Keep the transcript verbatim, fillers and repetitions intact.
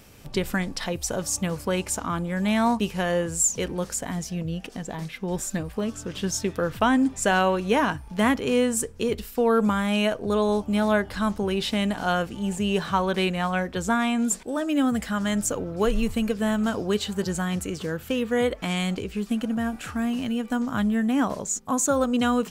different types of snowflakes on your nail because it looks as unique as actual snowflakes, which is super fun. So yeah, that is it for my little nail art compilation of easy holiday nail art designs. Let me know in the comments what you think of them, which of the designs is your favorite, and if you're thinking about trying any of them on your nails. Also, let me know if